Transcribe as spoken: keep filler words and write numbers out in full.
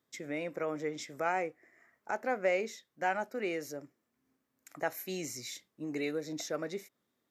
gente vem, para onde a gente vai, através da natureza, da physis. Em grego a gente chama de